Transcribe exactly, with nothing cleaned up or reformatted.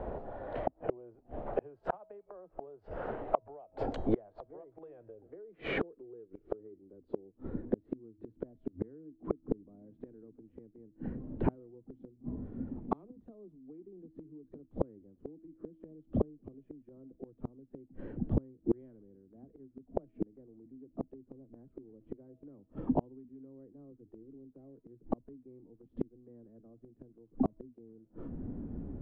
who was whose top eight berth was abrupt. Yes, abruptly ended. Very short-lived for Hayden Betzel, as he was dispatched very quickly by our Standard Open champion, Tyler Wilkerson. Avitel is waiting to see who it's going to play against. Will it be Chris Janis playing Punishing Jund or Thomas Hake playing Reanimator? That is the question. Again, when we do get updates on that match, we will let you guys know. All that we do know right now is that David Winsauer is up a game over Stephen Mann and Austin Tendrils up a game